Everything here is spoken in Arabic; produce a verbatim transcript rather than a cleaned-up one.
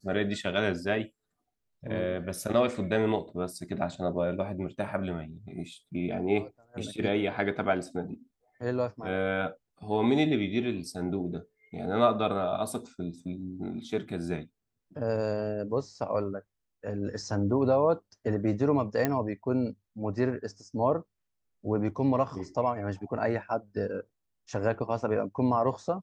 المراية دي شغالة ازاي. مم. آه، بس انا واقف قدامي نقطة بس كده عشان ابقى الواحد مرتاح قبل ما يشتري، يعني اه ايه تمام يشتري اكيد. اي حاجة تبع الصناديق. ايه اللي واقف معاك؟ آه، هو مين اللي بيدير الصندوق ده؟ يعني انا اقدر اثق في ال- في الشركة ازاي؟ أه بص هقول لك. ال- الصندوق دوت اللي بيديره مبدئيا هو بيكون مدير الاستثمار، وبيكون مرخص مم. طبعا، يعني مش بيكون اي حد شغال كده خلاص، بيبقى بيكون مع رخصة